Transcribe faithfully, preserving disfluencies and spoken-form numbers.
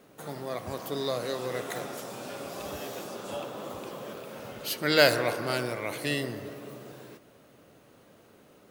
ورحمة الله وبركاته. بسم الله الرحمن الرحيم.